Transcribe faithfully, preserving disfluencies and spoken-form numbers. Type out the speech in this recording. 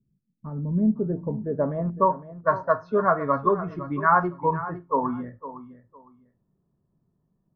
Al momento del completamento, la stazione aveva dodici binari con tettoie.